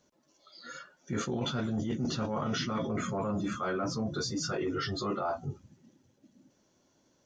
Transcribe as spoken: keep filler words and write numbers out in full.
Wir verurteilen jeden Terroranschlag und fordern die Freilassung des israelischen Soldaten.